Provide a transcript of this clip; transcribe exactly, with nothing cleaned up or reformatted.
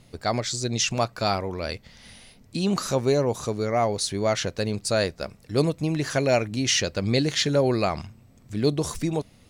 וכמה שזה נשמע קר אולי. אם חבר או חברה או סביבה שאתה נמצא איתה, לא נותנים לך להרגיש שאתה מלך של העולם, ולא דוחפים אותך